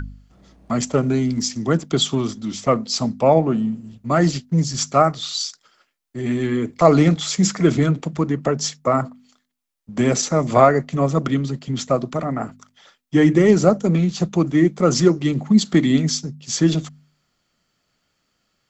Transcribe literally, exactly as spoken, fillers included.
mas também cinquenta pessoas do estado de São Paulo e mais de quinze estados, eh, talentos se inscrevendo para poder participar dessa vaga que nós abrimos aqui no estado do Paraná. E a ideia exatamente é poder trazer alguém com experiência, que seja